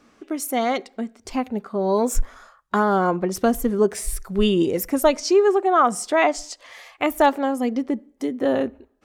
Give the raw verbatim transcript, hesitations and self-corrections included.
percent with the technicals, um, but it's supposed to look squeezed because like she was looking all stretched and stuff, and I was like, did the did the